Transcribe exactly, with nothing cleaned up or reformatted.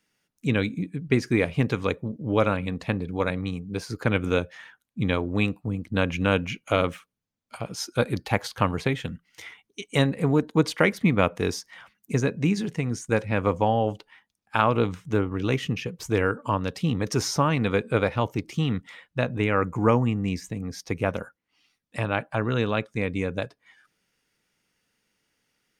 you know, basically a hint of like what I intended, what I mean. This is kind of the, you know, wink, wink, nudge, nudge of uh, a text conversation. And, and what, what strikes me about this is that these are things that have evolved out of the relationships there on the team. It's a sign of a, of a healthy team that they are growing these things together. And I, I really like the idea that